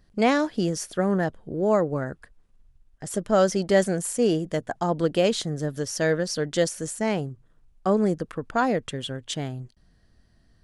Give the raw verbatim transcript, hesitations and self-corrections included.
Now he has thrown up war work. I suppose he doesn't see that the obligations of the service are just the same, only the proprietors are changed.